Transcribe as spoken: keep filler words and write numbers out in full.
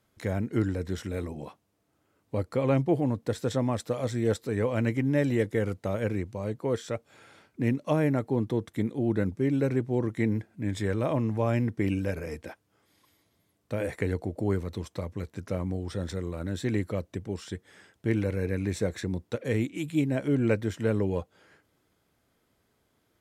mikään yllätyslelua. Vaikka olen puhunut tästä samasta asiasta jo ainakin neljä kertaa eri paikoissa, niin aina kun tutkin uuden pilleripurkin, niin siellä on vain pillereitä. Tai ehkä joku kuivatustabletti tai muu sen sellainen silikaattipussi pillereiden lisäksi, mutta ei ikinä yllätyslelua.